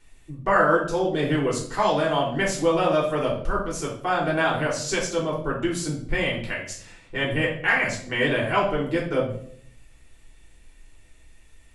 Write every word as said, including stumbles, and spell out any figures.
Bird told me he was calling on Miss Willella for the purpose of finding out her system of producing pancakes, and he asked me to help him get the